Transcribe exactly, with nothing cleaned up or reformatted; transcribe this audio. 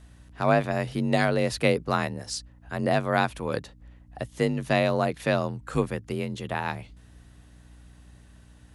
However, he narrowly escaped blindness, and ever afterward, a thin veil-like film covered the injured eye.